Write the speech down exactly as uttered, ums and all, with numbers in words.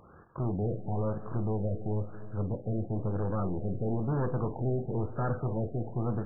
kluby, ale kluby właśnie, żeby oni się integrowali, żeby to nie było tego klub starszych właśnie, którzy by